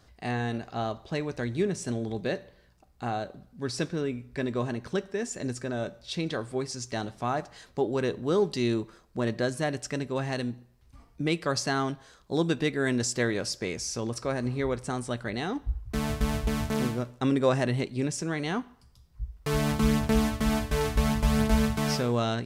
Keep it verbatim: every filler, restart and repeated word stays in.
and uh, play with our unison a little bit, uh, we're simply going to go ahead and click this, and it's going to change our voices down to five. But what it will do when it does that, it's going to go ahead and make our sound a little bit bigger in the stereo space. So let's go ahead and hear what it sounds like right now. I'm going to go ahead and hit unison right now. So uh,